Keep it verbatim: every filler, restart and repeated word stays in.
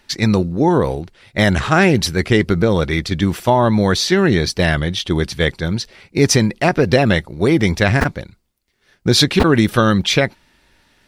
in the world and hides the capability to do far more serious damage to its victims, it's an epidemic waiting to happen. The security firm Check